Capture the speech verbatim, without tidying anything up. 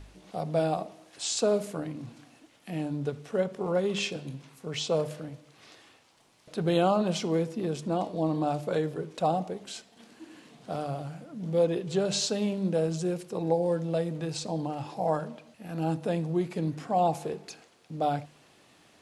about suffering and the preparation for suffering. To be honest with you, it's not one of my favorite topics, uh, but it just seemed as if the Lord laid this on my heart, and I think we can profit by